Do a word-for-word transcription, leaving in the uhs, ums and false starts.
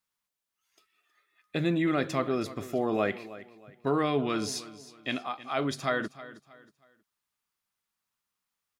And then you and I talked about this before, like Burrow was, and I, I was tired of